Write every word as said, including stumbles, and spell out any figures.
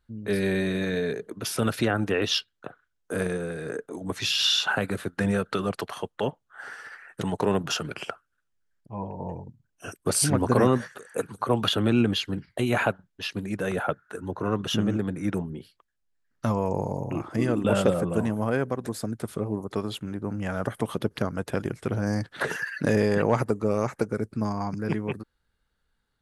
مم. آه، بس انا في عندي عشق، آه، ومفيش حاجه في الدنيا بتقدر تتخطاه: المكرونه البشاميل. اه. بس هما الدنيا. المكرونه ب- المكرونه بشاميل مش من اي حد، مش من ايد اي حد، المكرونه مم. بشاميل من ايد امي. اه، هي لا الاشهر في لا الدنيا، لا. ما هي برضه صينيه الفراخ والبطاطس من ايدهم. يعني رحت لخطيبتي عملتها لي، قلت لها ايه, إيه واحده جا واحده جارتنا عامله لي برضه